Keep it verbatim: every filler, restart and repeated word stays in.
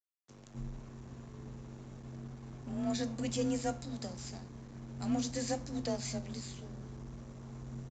может быть я не запутался а может и запутался в лесу